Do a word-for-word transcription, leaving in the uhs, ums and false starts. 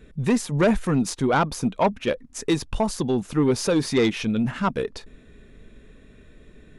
This reference to absent objects is possible through association and habit.